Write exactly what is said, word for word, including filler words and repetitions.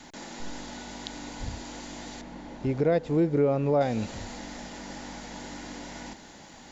играть в игры онлайн